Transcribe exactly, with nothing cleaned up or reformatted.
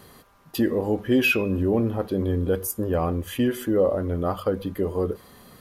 Die Europäische Union hat in den letzten Jahren viel für eine nachhaltigere